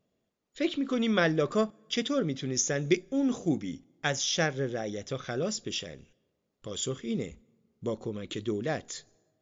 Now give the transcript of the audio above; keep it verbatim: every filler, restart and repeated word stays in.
فکر میکنی ملاکا چطور میتونستن به اون خوبی از شر رعیتا خلاص بشن؟ پاسخ اینه: با کمک دولت.